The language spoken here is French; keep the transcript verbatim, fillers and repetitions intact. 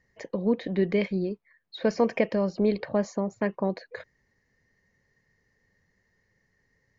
route de Derrier, soixante-quatorze mille trois cent cinquante Crux